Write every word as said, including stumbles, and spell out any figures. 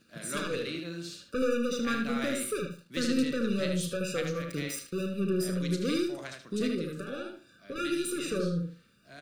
uh, local leaders, and I visited the Pets Patriarchate, uh, which K four has protected for uh, many years.